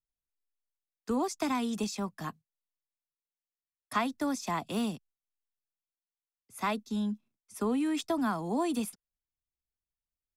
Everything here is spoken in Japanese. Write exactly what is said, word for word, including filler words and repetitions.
どうしたらいいでしょうか？回答者 A。最近、そういう人が多いです。